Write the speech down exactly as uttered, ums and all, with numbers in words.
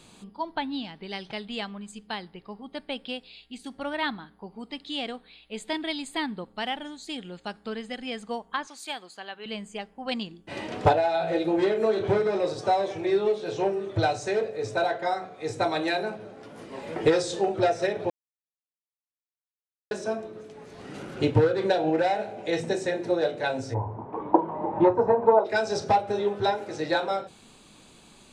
en compañía de la Alcaldía Municipal de Cojutepeque y su programa Cojute Quiero, están realizando para reducir los factores de riesgo asociados a la violencia juvenil. Para el gobierno y el pueblo de los Estados Unidos es un placer estar acá esta mañana, es un placer y poder inaugurar este centro de alcance. Y este centro de alcance es parte de un plan que se llama